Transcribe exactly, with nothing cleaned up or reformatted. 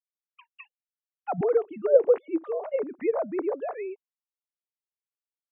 Aboro kigoyo gochiko e wi piero abiriyo gariyo.